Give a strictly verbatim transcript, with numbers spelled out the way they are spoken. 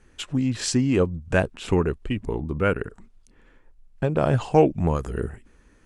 we see of that sort of people, the better. And I hope, Mother,